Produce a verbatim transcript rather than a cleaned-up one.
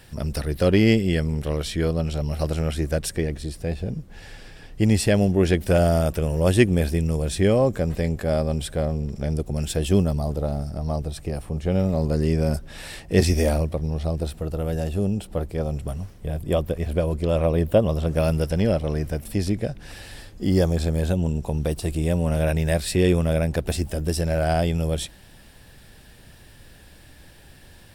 amb territori i en relació doncs, amb les altres universitats que ja existeixen. Iniciem un projecte tecnològic més d'innovació, que entenc que, doncs, que hem de començar junt amb, altre, amb altres que ja funcionen. El de Lleida és ideal per nosaltres per treballar junts, perquè doncs, bueno, ja, ja, ja es veu aquí la realitat, nosaltres encara hem de tenir la realitat física, i a més a més, amb un, com veig aquí, amb una gran inèrcia i una gran capacitat de generar innovació.